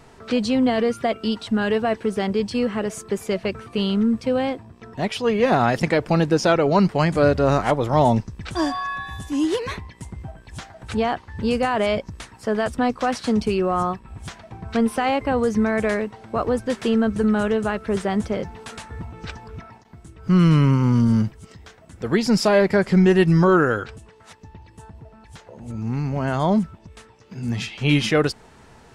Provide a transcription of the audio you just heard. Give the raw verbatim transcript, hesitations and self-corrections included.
Did you notice that each motive I presented to you had a specific theme to it? Actually, yeah, I think I pointed this out at one point, but uh, I was wrong. A theme? Yep, you got it. So that's my question to you all. When Sayaka was murdered, what was the theme of the motive I presented? Hmm... The reason Sayaka committed murder... Well... He showed us